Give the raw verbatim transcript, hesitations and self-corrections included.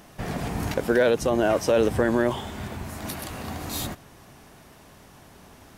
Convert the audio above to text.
I forgot it's on the outside of the frame rail.